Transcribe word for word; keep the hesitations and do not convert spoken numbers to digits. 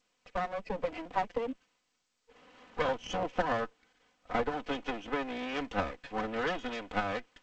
families who have been impacted? Well, so far, I don't think there's been any impact. When there is an impact,